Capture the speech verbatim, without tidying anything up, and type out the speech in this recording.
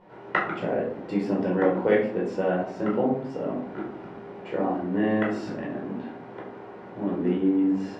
Try to do something real quick that's uh, simple. So drawing this and one of these.